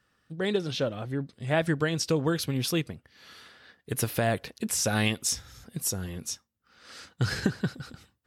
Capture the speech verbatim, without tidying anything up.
Your brain doesn't shut off. Your half your brain still works when you're sleeping. It's a fact. It's science. It's science.